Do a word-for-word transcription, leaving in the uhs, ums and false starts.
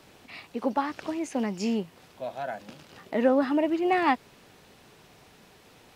एगो बात कही सोना जी। कह रानी। रउआ हमरा भी ना